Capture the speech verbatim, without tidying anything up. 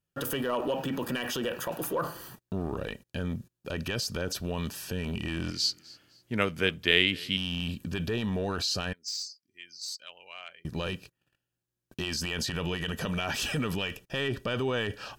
to figure out what people can actually get in trouble for. Right. And I guess that's one thing is, you know, the day he, the day Moore signs his L O I, like, is the N C double A going to come knocking of like, hey, by the way,